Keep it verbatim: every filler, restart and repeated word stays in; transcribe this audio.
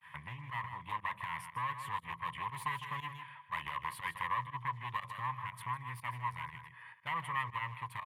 همین در گوگل و کست باکس رادیو پادیو رو سرچ کنید و یا به سایت رادیو پادیو دات کام حتما یه سری بزنید. دمتون هم گرم که تا